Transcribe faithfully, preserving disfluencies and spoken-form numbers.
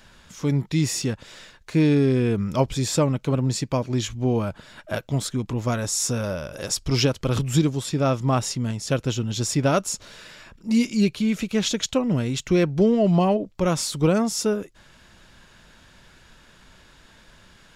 Foi notícia que a oposição na Câmara Municipal de Lisboa uh, conseguiu aprovar essa, esse projeto para reduzir a velocidade máxima em certas zonas da cidade. E, e aqui fica esta questão, não é? Isto é bom ou mau para a segurança?